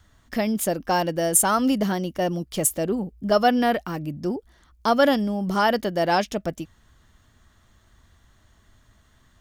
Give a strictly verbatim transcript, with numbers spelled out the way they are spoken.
ಖಂಡ್ ಸರ್ಕಾರದ ಸಾಂವಿಧಾನಿಕ ಮುಖ್ಯಸ್ಥರು ಗವರ್ನರ್ ಆಗಿದ್ದು, ಅವರನ್ನು ಭಾರತದ ರಾಷ್ಟ್ರಪತಿ